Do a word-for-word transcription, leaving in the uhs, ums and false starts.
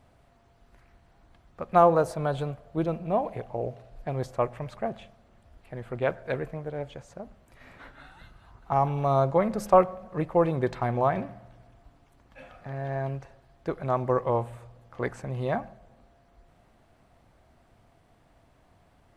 But now let's imagine we don't know it all, and we start from scratch. Can you forget everything that I've just said? I'm uh, going to start recording the timeline and do a number of clicks in here.